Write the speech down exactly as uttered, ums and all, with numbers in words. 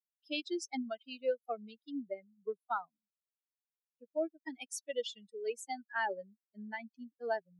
Cages and material for making them were found. Report of an expedition to Laysan Island in nineteen eleven